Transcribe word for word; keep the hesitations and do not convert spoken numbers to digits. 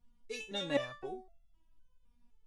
eating an apple.